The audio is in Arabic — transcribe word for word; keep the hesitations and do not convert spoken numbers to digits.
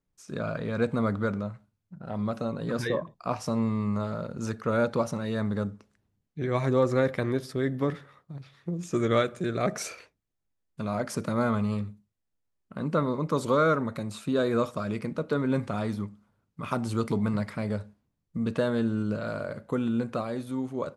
بس يا يا ريتنا ما كبرنا. عامة ده يا اسطى، حقيقة. أحسن آه، ذكريات وأحسن أيام بجد. الواحد وهو صغير كان نفسه يكبر، بس دلوقتي العكس. العكس تماما يعني. أنت وأنت صغير ما كانش فيه أي ضغط عليك، أنت بتعمل اللي أنت عايزه، محدش بيطلب منك حاجة، بتعمل آه، كل اللي أنت عايزه في وقت